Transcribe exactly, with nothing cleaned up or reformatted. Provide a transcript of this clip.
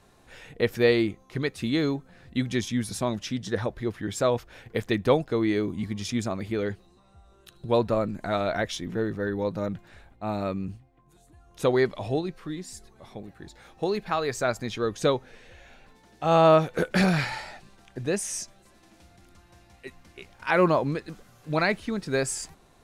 If they commit to you, you can just use the Song of Chi-Ji to help heal for yourself. If they don't go you, you can just use it on the healer. Well done. Uh, actually, very, very well done. Um, so we have a Holy Priest. A Holy Priest. Holy Pally Assassination Rogue. So, uh, this... I don't know. When I queue into this,